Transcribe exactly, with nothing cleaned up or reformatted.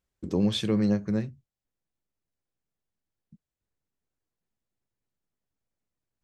ちょっと面白みなくない？